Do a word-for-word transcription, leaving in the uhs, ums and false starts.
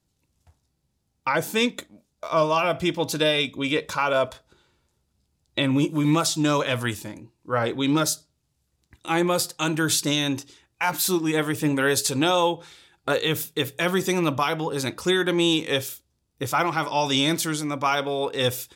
I think a lot of people today, we get caught up and we, we must know everything, right? We must, I must understand absolutely everything there is to know. Uh, if, if everything in the Bible isn't clear to me, if, if I don't have all the answers in the Bible, if